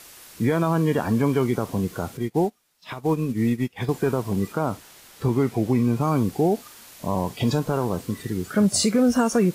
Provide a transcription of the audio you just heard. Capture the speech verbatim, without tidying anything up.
위안화 환율이 안정적이다 보니까, 그리고 자본 유입이 계속되다 보니까 덕을 보고 있는 상황이고 어, 괜찮다라고 말씀드리고 있습니다. 그럼 지금 사서